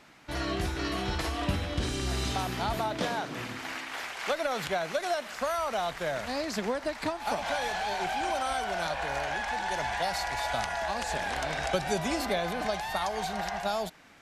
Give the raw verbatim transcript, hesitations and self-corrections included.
How about that? Look at those guys. Look at that crowd out there. Amazing. Where'd they come from? I'll tell you, if you and I went out there, we couldn't get a bus to stop. Awesome. But the, these guys, there's like thousands and thousands.